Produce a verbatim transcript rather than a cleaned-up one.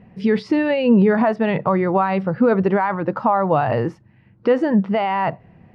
If you're suing your husband or your wife or whoever the driver of the car was, doesn't that